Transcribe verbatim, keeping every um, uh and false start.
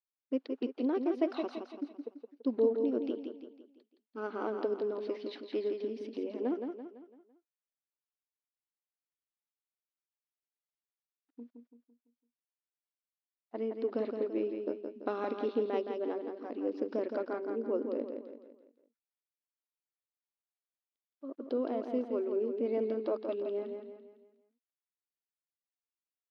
मैं तू इतना कैसे खा सकती है? तू बोर नहीं होती? हाँ हाँ, दो दिन ऑफिस की छुट्टी जो थी इसलिए, है ना? अरे तू घर पे भी बाहर की ही मैगी बना के खा रही है, उसे घर का खाना नहीं बोलते। तो ऐसे ही बोलूंगी, तेरे अंदर तो अकल नहीं है।